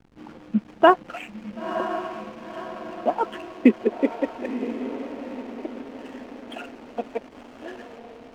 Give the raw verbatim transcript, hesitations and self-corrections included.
Stop. Stop.